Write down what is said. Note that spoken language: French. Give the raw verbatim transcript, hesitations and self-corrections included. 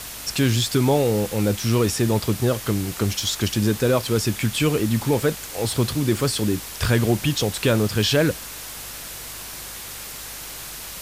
Parce que justement, on, on a toujours essayé d'entretenir, comme, comme je, ce que je te disais tout à l'heure, tu vois, cette culture. Et du coup, en fait, on se retrouve des fois sur des très gros pitchs, en tout cas à notre échelle.